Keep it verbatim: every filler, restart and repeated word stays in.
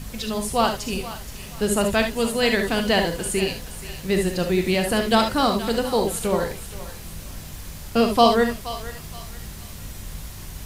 Regional SWAT team. The suspect was later found dead at the scene. Visit W B S M dot com for the full story. Oh, Fall River.